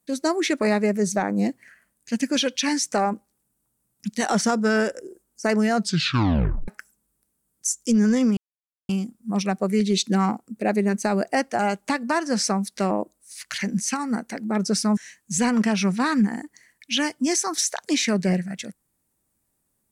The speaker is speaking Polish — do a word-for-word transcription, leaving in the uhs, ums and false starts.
to znowu się pojawia wyzwanie, dlatego że często te osoby zajmujące się z innymi, można powiedzieć, no, prawie na cały etat, tak bardzo są w to wkręcone, tak bardzo są zaangażowane, że nie są w stanie się oderwać od